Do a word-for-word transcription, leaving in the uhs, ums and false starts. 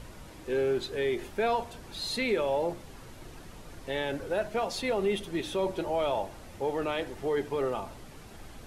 is a felt seal, and that felt seal needs to be soaked in oil overnight before you put it on.